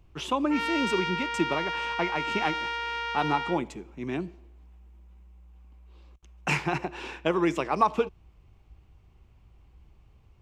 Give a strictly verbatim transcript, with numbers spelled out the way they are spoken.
There's so many things that we can get to, but I, I, I can't, I, I'm not going to. Amen? Everybody's like, I'm not putting